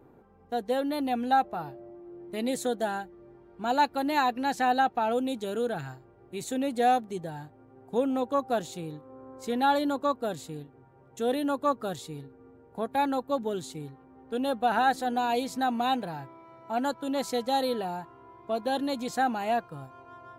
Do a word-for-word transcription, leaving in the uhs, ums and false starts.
તો દેવને नेमला पाळ तेनी सोदा मला कने आज्ञाशाला पाळूनी जरूर आहा। यीशुनी जवाब दिदा, खून नको करशील, शिनाळी नको करशील, चोरी नको करशील, खोटा नको बोलशील, तुने बहास अन आईसना मान राख, अन तुने शेजारीला पदरने जिसा माया कर।